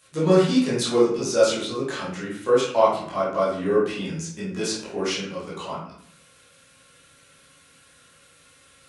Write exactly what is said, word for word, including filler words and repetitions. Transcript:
The Mohicans were the possessors of the country first occupied by the Europeans in this portion of the continent.